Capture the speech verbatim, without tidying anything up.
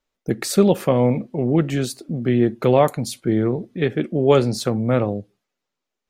The xylophone would just be a glockenspiel if it wasn't so metal.